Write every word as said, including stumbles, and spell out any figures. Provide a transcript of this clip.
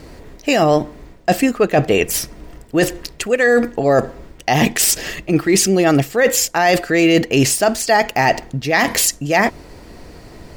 Hey all, a few quick updates. With Twitter, or X, increasingly on the fritz, I've created a Substack at Jack's Yak.